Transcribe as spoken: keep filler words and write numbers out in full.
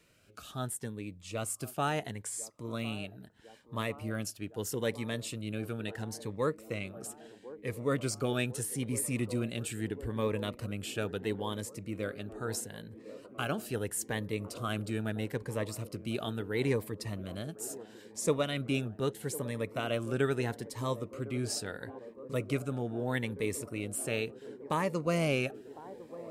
constantly justify and explain my appearance to people. So like you mentioned, you know, even when it comes to work things, if we're just going to C B C to do an interview to promote an upcoming show, but they want us to be there in person, I don't feel like spending time doing my makeup because I just have to be on the radio for ten minutes. So when I'm being booked for something like that, I literally have to tell the producer, like give them a warning basically and say, by the way,